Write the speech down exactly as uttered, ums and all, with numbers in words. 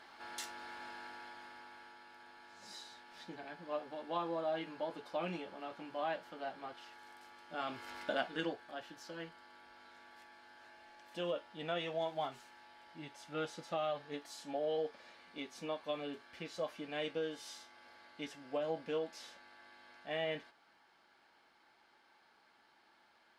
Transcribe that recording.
You know, why, why would I even bother cloning it when I can buy it for that much? Um, for that little, I should say. Do it. You know you want one. It's versatile, it's small, it's not going to piss off your neighbours, it's well built, and